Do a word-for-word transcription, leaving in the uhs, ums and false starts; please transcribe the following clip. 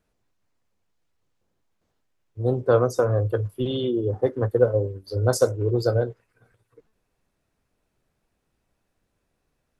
إن أنت مثلا يعني كان في حكمة كده أو زي المثل بيقولوا زمان.